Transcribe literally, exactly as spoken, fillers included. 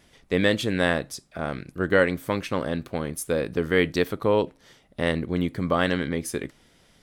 They mentioned that um, regarding functional endpoints, that they're very difficult, and when you combine them, it makes it